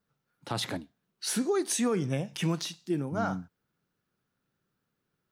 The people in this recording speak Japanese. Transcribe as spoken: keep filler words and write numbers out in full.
確かに。すごい強いね、気持ちっていうのが、